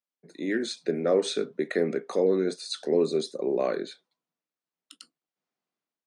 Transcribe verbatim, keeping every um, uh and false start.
years, the Nauset became the colonists' closest allies.